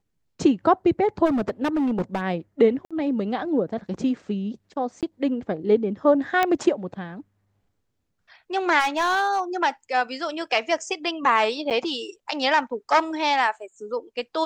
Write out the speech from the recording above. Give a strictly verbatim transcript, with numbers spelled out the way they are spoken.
Chỉ copy paste thôi mà tận năm mươi nghìn một bài. Đến hôm nay mới ngã ngửa ra là cái chi phí cho seeding phải lên đến hơn hai mươi triệu một tháng. Nhưng mà nhá, nhưng mà uh, ví dụ như cái việc seeding bài như thế thì anh ấy làm thủ công hay là phải sử dụng cái tool